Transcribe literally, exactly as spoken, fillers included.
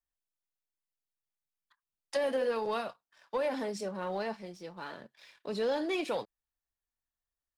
对对对，我我也很喜欢我也很喜欢。我觉得那种